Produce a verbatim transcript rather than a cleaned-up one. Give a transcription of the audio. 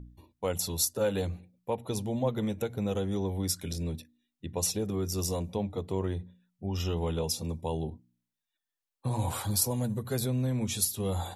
Пальцы устали, папка с бумагами так и норовила выскользнуть и последовать за зонтом, который уже валялся на полу. Ох, не сломать бы казенное имущество,